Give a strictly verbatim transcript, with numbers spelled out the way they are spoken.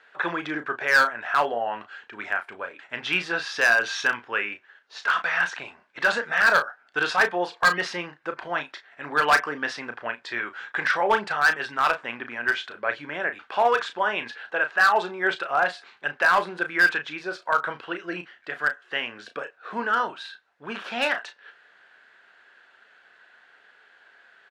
What can we do to prepare, and how long do we have to wait? And Jesus says simply, stop asking. It doesn't matter. The disciples are missing the point, and we're likely missing the point too. Controlling time is not a thing to be understood by humanity. Paul explains that a thousand years to us and thousands of years to Jesus are completely different things. But who knows? We can't.